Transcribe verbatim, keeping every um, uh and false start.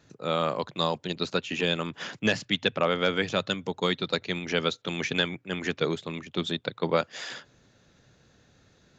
uh, okna, úplně to stačí, že jenom nespíte právě ve vyhřátém pokoji, to taky může vést k tomu, že ne, nemůžete usnout, může to vzít takové